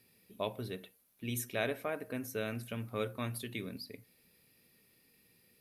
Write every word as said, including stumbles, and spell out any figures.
Opposite, please clarify the concerns from her constituency.